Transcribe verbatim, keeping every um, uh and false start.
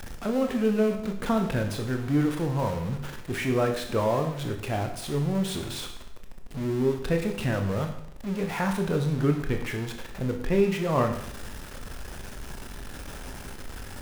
I want you to note the contents of her beautiful home, if she likes dogs or cats or horses. You will take a camera and get half a dozen good pictures and a page yarn.